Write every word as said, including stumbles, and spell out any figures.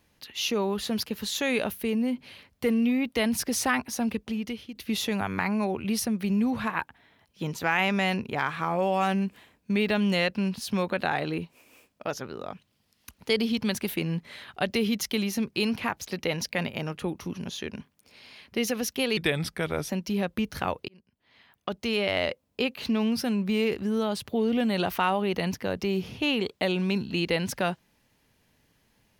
show, som skal forsøge at finde den nye danske sang, som kan blive det hit, vi synger mange år, ligesom vi nu har Jens Vejmann, Jeg er havren, Midt om natten, Smuk og dejlig, og så videre. Det er det hit, man skal finde, og det hit skal ligesom indkapsle danskerne anno to tusind og sytten. Det er så forskellige danskere, der sådan, de har bidrag ind, og det er ikke nogen sådan videre sprudlende eller farverige danskere, det er helt almindelige danskere.